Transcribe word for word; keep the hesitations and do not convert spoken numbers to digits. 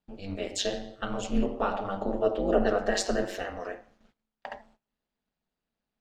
invece, hanno sviluppato una curvatura nella testa del femore.